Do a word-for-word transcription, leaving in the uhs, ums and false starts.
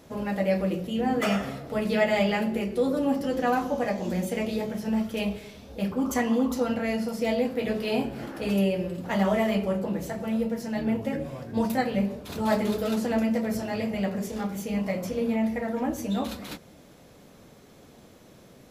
Una tarea colectiva de poder llevar adelante todo nuestro trabajo para convencer a aquellas personas que escuchan mucho en redes sociales, pero que eh, a la hora de poder conversar con ellos personalmente, mostrarles los atributos no solamente personales de la próxima presidenta de Chile, Yanel Jara Román, sino